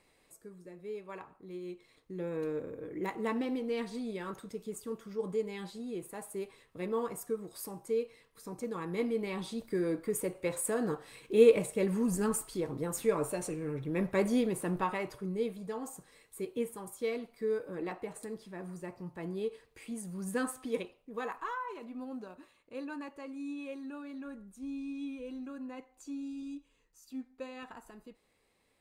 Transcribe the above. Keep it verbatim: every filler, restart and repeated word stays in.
Est-ce que vous avez voilà, les, le, la, la même énergie, hein, tout est question toujours d'énergie, et ça c'est vraiment, est-ce que vous ressentez, vous sentez dans la même énergie que, que cette personne, et est-ce qu'elle vous inspire? Bien sûr, ça je ne l'ai même pas dit, mais ça me paraît être une évidence, c'est essentiel que euh, la personne qui va vous accompagner puisse vous inspirer. Voilà, ah, il y a du monde. Hello Nathalie, hello Elodie, hello Nati, super, ah ça me fait